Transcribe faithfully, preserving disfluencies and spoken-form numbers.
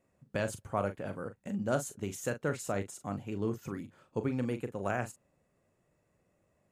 best product ever, and thus they set their sights on Halo three, hoping to make it the last